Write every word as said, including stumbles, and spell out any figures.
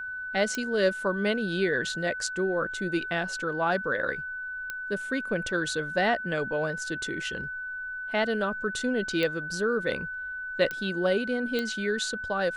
as he lived for many years next door to the Astor Library. The frequenters of that noble institution had an opportunity of observing that he laid in his year's supply of